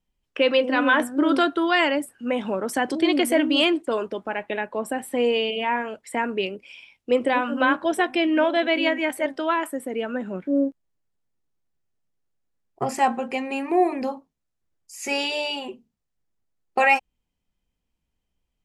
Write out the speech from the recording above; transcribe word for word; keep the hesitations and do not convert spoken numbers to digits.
Que mientras más Mm, bruto tú eres, mejor. O sea, tú tienes que ser mm, bien tonto para que las cosas sean, sean bien. Mientras más cosas que no deberías de hacer tú haces, sería mejor. mm. O sea, porque en mi mundo, sí, por ejemplo,